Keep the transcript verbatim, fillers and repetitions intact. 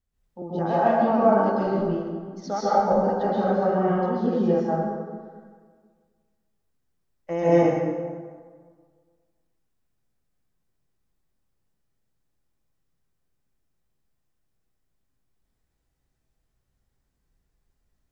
Ou já é Já igual a daquele jeito. E só Só acorda acorda já já trabalhando trabalhando outro outro dia, dia, sabe? sabe? É, É,